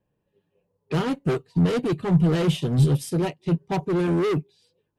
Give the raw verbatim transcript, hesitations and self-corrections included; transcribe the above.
Guidebooks may be compilations of selected popular routes